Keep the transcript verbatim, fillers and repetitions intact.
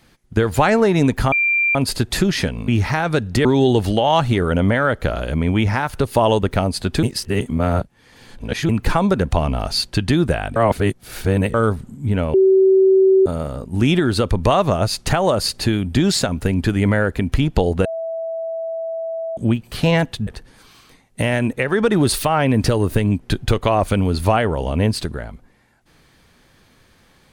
They're violating the Constitution. We have a different rule of law here in America. I mean, we have to follow the Constitution. Uh, it's incumbent upon us to do that. Or, you know, uh, leaders up above us tell us to do something to the American people that we can't. And everybody was fine until the thing t- took off and was viral on Instagram.